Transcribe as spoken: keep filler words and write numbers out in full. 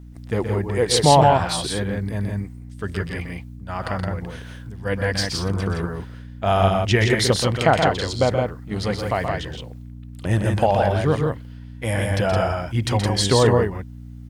that would, a small house, and, and, and, and forgive me, knock on wood, the rednecks through and through. Um, Jacob slept on the couch. It was better. He was like five years old. And then Paul had his room. And uh, he told me the story.